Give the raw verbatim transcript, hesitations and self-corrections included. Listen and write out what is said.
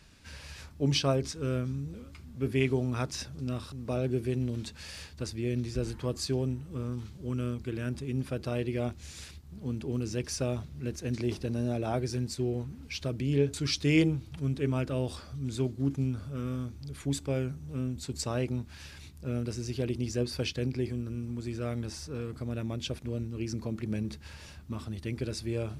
Umschaltbewegungen hat nach Ballgewinn und dass wir in dieser Situation äh, ohne gelernte Innenverteidiger und ohne Sechser letztendlich dann in der Lage sind, so stabil zu stehen und eben halt auch so guten äh, Fußball äh, zu zeigen. Äh, das ist sicherlich nicht selbstverständlich und dann muss ich sagen, das äh, kann man der Mannschaft nur ein Riesenkompliment machen. Ich denke, dass wir